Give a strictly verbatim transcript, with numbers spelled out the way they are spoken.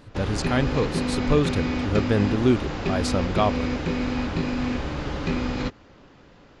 that his kind host supposed him to have been deluded by some goblin.